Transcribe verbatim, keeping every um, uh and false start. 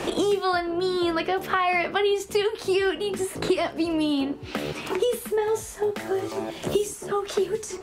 evil and mean like a pirate, but he's too cute. He just can't be mean. He smells so good. He's so cute.